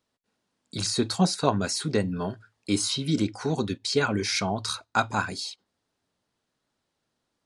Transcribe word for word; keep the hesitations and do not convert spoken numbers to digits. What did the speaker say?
Il se transforma soudainement et suivit les cours de Pierre Le Chantre à Paris.